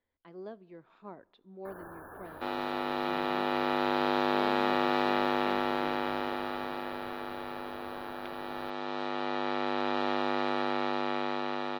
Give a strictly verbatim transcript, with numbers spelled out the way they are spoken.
I love your heart more than your craft.